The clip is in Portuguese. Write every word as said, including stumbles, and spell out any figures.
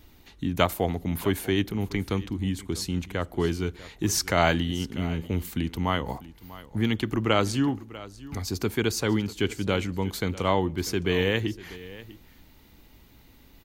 E da forma como foi feito, não tem tanto risco assim de que a coisa escale em um conflito maior. Vindo aqui para o Brasil, na sexta-feira saiu o índice de atividade do Banco Central, o I B C B R,